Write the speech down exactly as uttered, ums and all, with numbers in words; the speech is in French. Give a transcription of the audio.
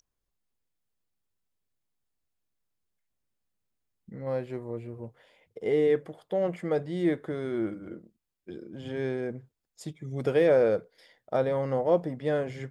Ouais, je vois, je vois. Et pourtant, tu m'as dit que euh, je, si tu voudrais euh, aller en Europe, eh bien, je